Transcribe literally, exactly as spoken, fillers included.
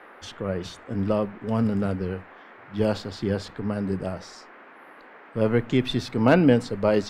Jesus Christ, and love one another just as he has commanded us. Whoever keeps his commandments abides